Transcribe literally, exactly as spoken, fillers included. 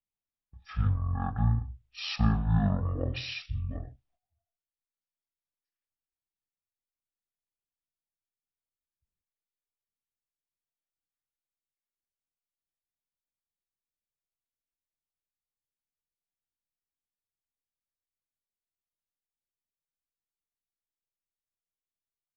Filmleri seviyorum aslında.